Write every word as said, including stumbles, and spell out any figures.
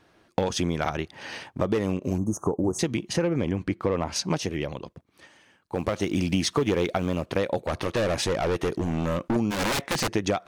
o similari. Va bene un, un disco U S B, sarebbe meglio un piccolo N A S, ma ci arriviamo dopo. Comprate il disco, direi almeno tre o quattro tera, se avete un, un Mac siete già